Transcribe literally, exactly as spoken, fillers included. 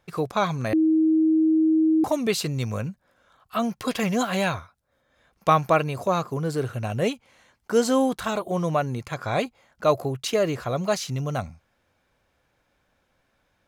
खौ फाहामनाया खम बेसेननिमोन, आं फोथायनो हाया! बाम्पारनि खहाखौ नोजोर होनानै गोजौथार अनुमाननि थाखाय गावखौ थियारि खालामगासिनोमोन आं।